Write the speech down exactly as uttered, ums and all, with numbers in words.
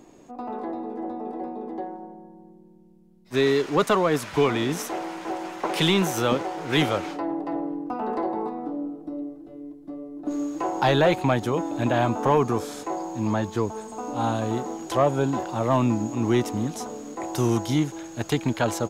The waterways goal is cleanse the river. I like my job and I am proud of in my job. I travel around wheat mills to give a technical support.